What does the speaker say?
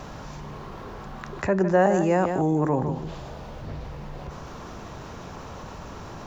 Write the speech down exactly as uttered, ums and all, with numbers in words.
когда я умру